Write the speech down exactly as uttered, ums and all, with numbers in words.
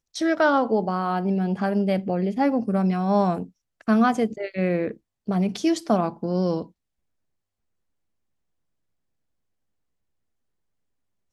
출가하고 막 아니면 다른 데 멀리 살고 그러면 강아지들 많이 키우시더라고.